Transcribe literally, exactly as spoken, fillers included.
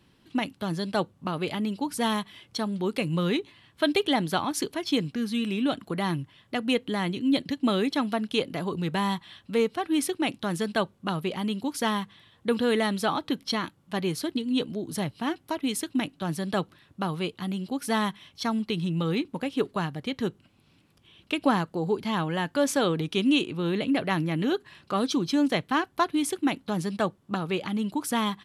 mạnh toàn dân tộc, bảo vệ an ninh quốc gia trong bối cảnh mới, phân tích làm rõ sự phát triển tư duy lý luận của Đảng, đặc biệt là những nhận thức mới trong văn kiện Đại hội mười ba về phát huy sức mạnh toàn dân tộc, bảo vệ an ninh quốc gia, đồng thời làm rõ thực trạng và đề xuất những nhiệm vụ giải pháp phát huy sức mạnh toàn dân tộc, bảo vệ an ninh quốc gia trong tình hình mới một cách hiệu quả và thiết thực. Kết quả của hội thảo là cơ sở để kiến nghị với lãnh đạo Đảng, Nhà nước có chủ trương giải pháp phát huy sức mạnh toàn dân tộc, bảo vệ an ninh quốc gia